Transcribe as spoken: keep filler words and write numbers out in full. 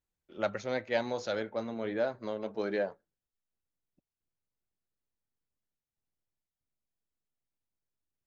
La persona que amo saber cuándo morirá, no, no podría.